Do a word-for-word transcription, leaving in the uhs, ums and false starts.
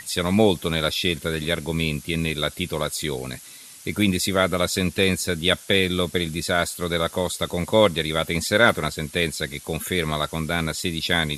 siano molto nella scelta degli argomenti e nella titolazione. E quindi si va dalla sentenza di appello per il disastro della Costa Concordia, arrivata in serata, una sentenza che conferma la condanna a sedici anni